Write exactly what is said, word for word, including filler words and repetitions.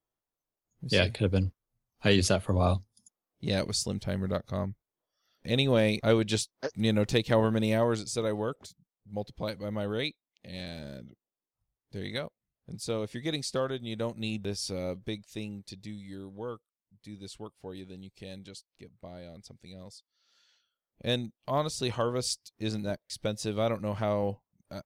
Yeah, see. It could have been. I used that for a while. Yeah, it was slim timer dot com. Anyway, I would just, you know, take however many hours it said I worked, multiply it by my rate, and there you go. And so if you're getting started and you don't need this uh, big thing to do your work, do this work for you, then you can just get by on something else. And honestly, Harvest isn't that expensive. I don't know how, uh,